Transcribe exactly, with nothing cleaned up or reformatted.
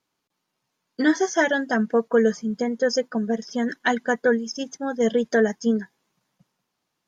No cesaron tampoco los intentos de conversión al catolicismo de rito latino.